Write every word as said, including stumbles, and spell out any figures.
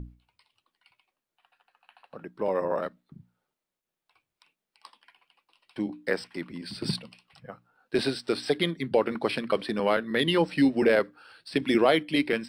or deploy our app to S A P system. Yeah, this is the second important question comes in. Many of you would have simply right click and